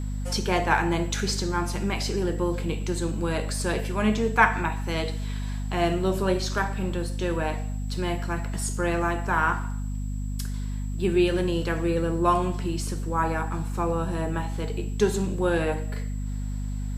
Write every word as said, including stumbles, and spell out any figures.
together and then twist them around, so it makes it really bulky and it doesn't work. So if you want to do that method, um, Lovely Scrapping does do it to make like a spray like that. You really need a really long piece of wire and follow her method. It doesn't work